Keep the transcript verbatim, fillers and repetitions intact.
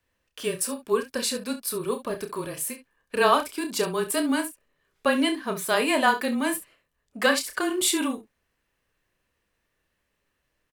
کینژو پرتشدد ژورو پتہٕ کوٚر اسہ راتھ کیُتھ جمٲژن منٛز پننین ہمسایہ علاقن منٛز گشت کرن شروع۔